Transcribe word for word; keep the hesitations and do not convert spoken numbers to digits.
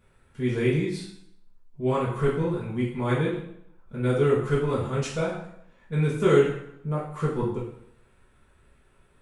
Three ladies, one a cripple and weak-minded, another a cripple and hunchback, and the third not crippled but